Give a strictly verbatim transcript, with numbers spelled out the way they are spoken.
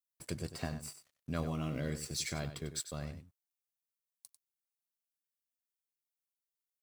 after the tenth, no one on earth has tried to explain.